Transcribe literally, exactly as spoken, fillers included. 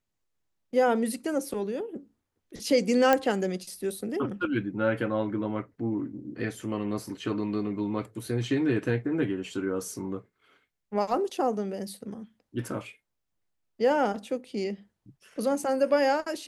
Ya müzikte nasıl oluyor? Şey dinlerken demek istiyorsun değil Tabii mi? tabii dinlerken algılamak, bu enstrümanın nasıl çalındığını bulmak, bu senin şeyin de yeteneklerini de geliştiriyor aslında. Var mı çaldığın bir enstrüman? Gitar. Ya çok iyi. O zaman sende bayağı